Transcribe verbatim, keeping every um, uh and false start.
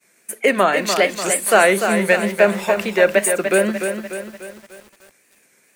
immer ein immer schlechtes ein Zeichen, Zeichen, wenn ich beim Hockey der Beste bin. bin.